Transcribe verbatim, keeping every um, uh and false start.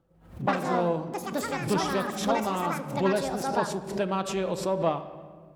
Bardzo doświadczona w bolesny sposób w temacie osoba